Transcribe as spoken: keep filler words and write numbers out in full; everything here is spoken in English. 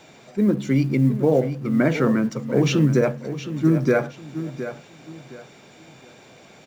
Bathymetry involved the measurement of ocean depth through depth.